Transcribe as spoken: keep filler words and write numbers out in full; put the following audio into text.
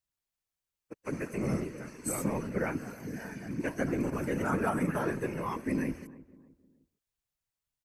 Pagdating dito, sobra. Natabi mo pa din lang lang yung talagang mga Pinay.